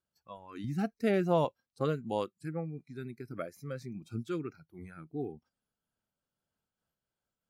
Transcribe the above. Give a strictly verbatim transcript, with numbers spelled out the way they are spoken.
어, 이 사태에서 저는 뭐 최병국 기자님께서 말씀하신 거 전적으로 다 동의하고